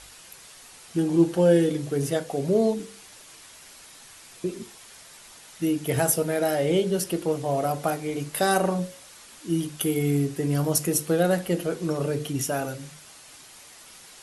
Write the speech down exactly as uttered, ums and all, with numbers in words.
de un grupo de delincuencia común, y que esa zona era de ellos, que por favor apague el carro y que teníamos que esperar a que re- nos requisaran.